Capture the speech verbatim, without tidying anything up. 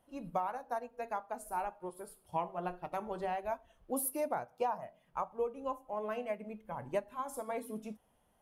कि बारह तारीख तक आपका सारा प्रोसेस फॉर्म वाला खत्म हो जाएगा। उसके बाद क्या है, uploading of online admit card यथा समय सूचित